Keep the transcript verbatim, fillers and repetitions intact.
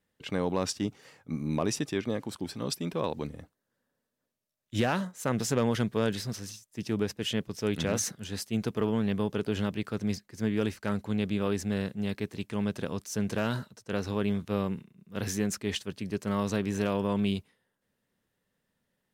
oblasti. Mali ste tiež nejakú skúsenosť s týmto, alebo nie? Ja sám za seba môžem povedať, že som sa cítil bezpečne po celý čas, mm. že s týmto problém nebol, pretože napríklad my, keď sme bývali v Cancúne, bývali sme nejaké tri kilometre od centra, a to teraz hovorím v rezidentskej štvrti, kde to naozaj vyzeralo veľmi